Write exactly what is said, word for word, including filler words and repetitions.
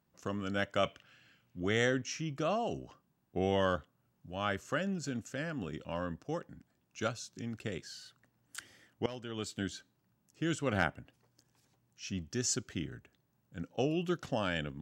from the neck up, "Where'd she go?" or why friends and family are important, just in case. Well, dear listeners, here's what happened. She disappeared. An older client of